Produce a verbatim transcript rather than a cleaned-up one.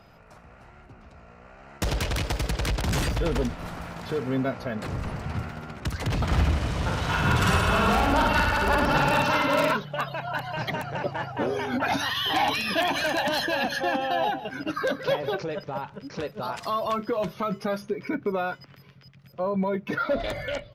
Two of them. Two of them in that tent. Kev, clip that. Clip that. Oh, I've got a fantastic clip of that. Oh my god.